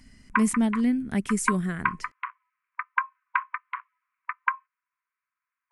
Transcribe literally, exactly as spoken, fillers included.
Miss Madeline, I kiss your hand.